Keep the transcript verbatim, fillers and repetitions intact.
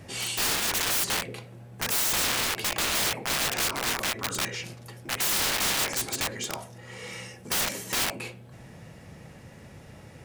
mistake. That's vaporization. Make this mistake yourself. They think